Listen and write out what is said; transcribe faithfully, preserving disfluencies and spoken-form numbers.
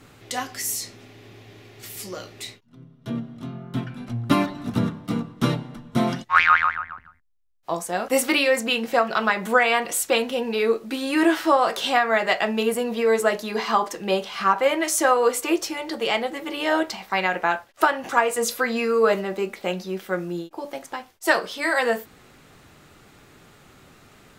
Ducks float. Also, this video is being filmed on my brand spanking new beautiful camera that amazing viewers like you helped make happen, so stay tuned till the end of the video to find out about fun prizes for you and a big thank you from me. Cool, thanks, bye. So here are the